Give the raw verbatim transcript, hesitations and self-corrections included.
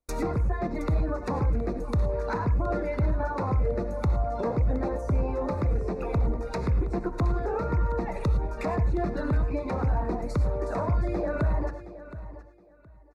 You said your name upon me, I put it in my wallet, hoping I'd see your face again. We took a Polaroid, captured the look in your eyes. It's only a matter